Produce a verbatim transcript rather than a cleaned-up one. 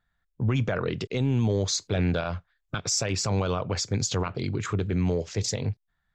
reburied in more splendour at, say, somewhere like Westminster Abbey, which would have been more fitting.